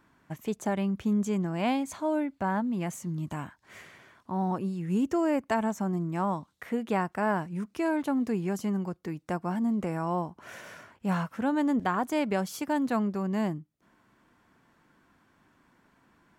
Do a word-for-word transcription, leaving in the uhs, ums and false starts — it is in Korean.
피처링 빈지노의 서울밤이었습니다. 어, 이 위도에 따라서는요, 극야가 육 개월 정도 이어지는 것도 있다고 하는데요. 야, 그러면은 낮에 몇 시간 정도는